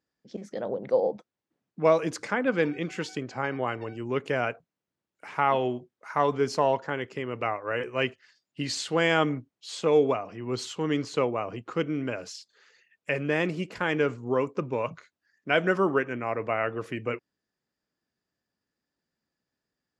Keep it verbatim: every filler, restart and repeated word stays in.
he's going to win gold. Well, it's kind of an interesting timeline when you look at how how this all kind of came about, right? Like, he swam so well. He was swimming so well. He couldn't miss. And then he kind of wrote the book. And I've never written an autobiography, but